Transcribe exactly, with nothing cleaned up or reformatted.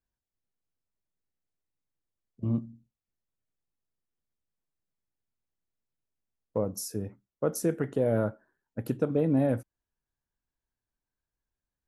Hum, pode ser. Pode ser, porque a- aqui também, né?